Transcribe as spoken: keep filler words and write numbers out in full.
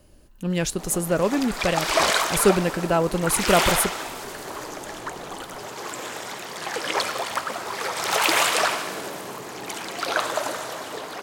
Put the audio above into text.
У меня что-то со здоровьем не в порядке. Особенно, когда вот она с утра просыпается.